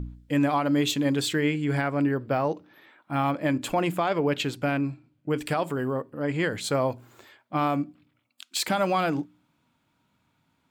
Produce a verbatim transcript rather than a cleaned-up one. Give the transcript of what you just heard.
in the automation industry you have under your belt, um, and twenty-five of which has been with Calvary right here. So um, just kind of want to